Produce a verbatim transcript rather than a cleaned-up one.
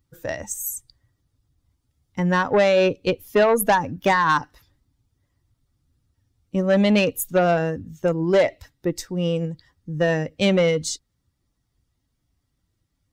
surface. And that way it fills that gap, eliminates the, the lip between the image